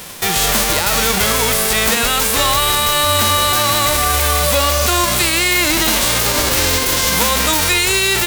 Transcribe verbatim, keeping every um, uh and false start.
Я влюблюсь тебе назло. Вот увидишь, вот увидишь.